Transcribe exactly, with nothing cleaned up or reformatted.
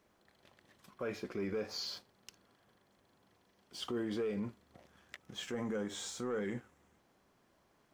basically this screws in, the string goes through